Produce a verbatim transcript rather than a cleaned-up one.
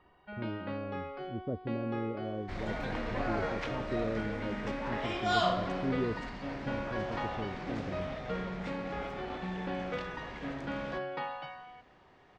kind of um, refresh your memory of like how it was popular and like the concept of the previous content episodes.